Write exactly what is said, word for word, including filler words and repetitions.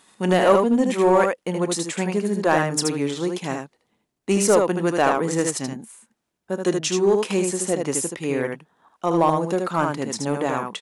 When I opened the drawer in which the trinkets and diamonds were usually kept, these opened without resistance, but the jewel cases had disappeared, along with their contents, no doubt.